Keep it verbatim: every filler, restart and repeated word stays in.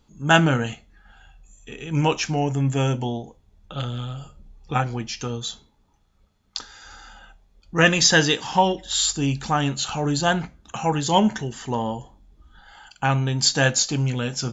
memory much more than verbal uh, language does. Rennie says it halts the client's horizon horizontal flow and instead stimulates a